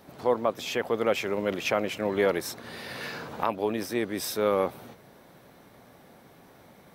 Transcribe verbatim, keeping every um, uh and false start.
ფორმატის შეხვედრაში, რომელიც ჩანიშნული არის ამ ღონისძიების